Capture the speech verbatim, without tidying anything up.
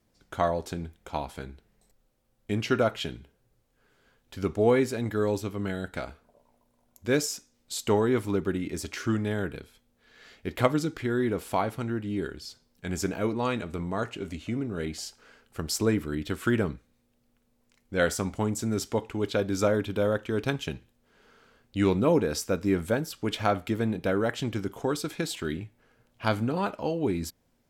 Carlton Coffin. Introduction. To the boys and girls of America. This story of liberty is a true narrative. It covers a period of five hundred years and is an outline of the march of the human race from slavery to freedom. There are some points in this book to which I desire to direct your attention. You will notice that the events which have given direction to the course of history have not always